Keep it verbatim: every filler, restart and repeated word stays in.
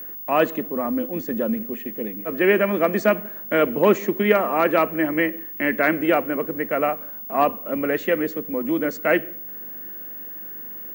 आज के प्रोग्राम में उनसे जानने की कोशिश करेंगे। अब जावेद अहमद गांधी साहब, बहुत शुक्रिया, आज आपने हमें टाइम दिया, आपने वक्त निकाला। आप मलेशिया में इस वक्त मौजूद हैं, स्काइप